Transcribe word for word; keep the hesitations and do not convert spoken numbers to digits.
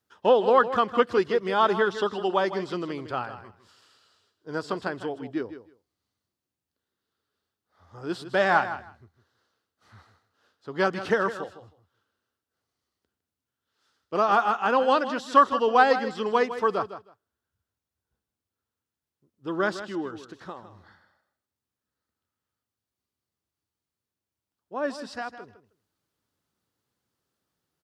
Oh, Lord, come quickly, get me out of here, circle the wagons in the meantime. And that's sometimes what we do. Oh, this is bad. So we've got to be careful. But I, I don't want to just circle the wagons and wait for the, the rescuers to come. Why is this happening?